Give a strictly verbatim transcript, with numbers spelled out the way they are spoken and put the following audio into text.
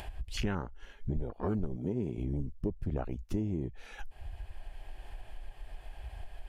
obtient une renommée et une popularité